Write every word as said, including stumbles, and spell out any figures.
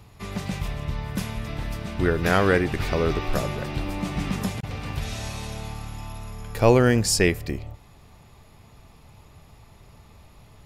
We are now ready to color the project. Coloring safety.